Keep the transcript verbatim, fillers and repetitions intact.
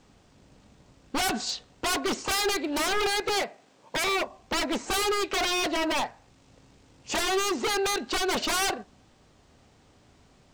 लफ्ज पाकिस्तान एक नाम लेते और पाकिस्तानी कराया जाता है। चाइनीज के अंदर चंद अशार